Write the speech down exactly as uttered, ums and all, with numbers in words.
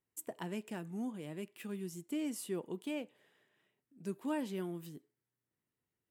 avec amour et avec curiosité sur « Ok, de quoi j'ai envie ?»